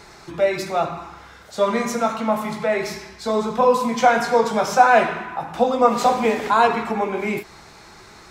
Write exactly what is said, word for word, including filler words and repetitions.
based well. So I need to knock him off his base. So as opposed to me trying to go to my side, I pull him on top of me and I become underneath.